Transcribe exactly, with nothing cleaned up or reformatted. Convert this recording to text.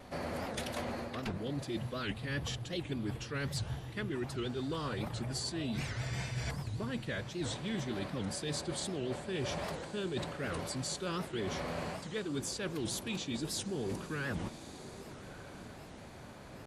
Unwanted bycatch taken with traps can be returned alive to the sea. Bycatch is usually consist of small fish, hermit crabs and starfish, together with several species of small crab.